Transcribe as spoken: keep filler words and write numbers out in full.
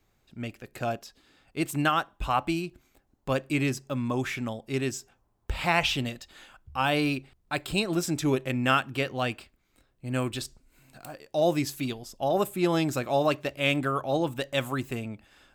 make the cut. It's not poppy, but it is emotional. It is passionate. I I can't listen to it and not get like, you know, just uh, all these feels, all the feelings, like all like the anger, all of the everything